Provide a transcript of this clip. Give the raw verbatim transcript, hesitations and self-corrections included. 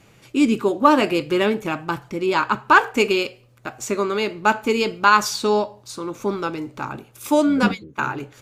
Io dico, guarda che veramente la batteria, a parte che secondo me batterie e basso sono fondamentali, fondamentali.